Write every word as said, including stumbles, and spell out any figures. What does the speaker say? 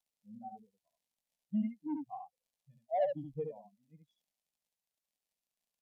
no matter what the cost. Heat retard can all be hit on in